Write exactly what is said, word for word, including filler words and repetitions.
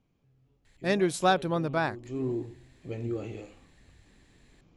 Andrew slapped him on the back. When you are here.